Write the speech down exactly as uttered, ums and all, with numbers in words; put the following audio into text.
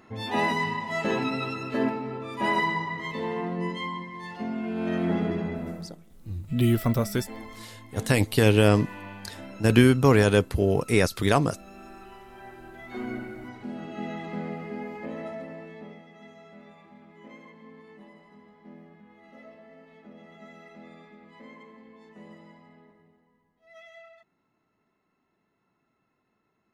Så. Det är ju fantastiskt. Jag tänker, när du började på E S-programmet,